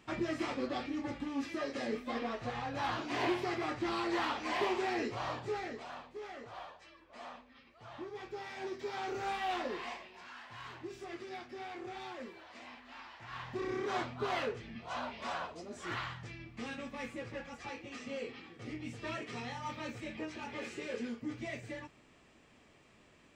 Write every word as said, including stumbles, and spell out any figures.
Apesar da tribo tu sei daí, isso é batalha, isso é batalha, tu vem, vem, vem. Vou matar ele, caralho. Isso aqui é caralho. Vamos assim. Mano, vai ser poucas pra entender. Rima histórica, ela vai ser contra você. Porque cê não...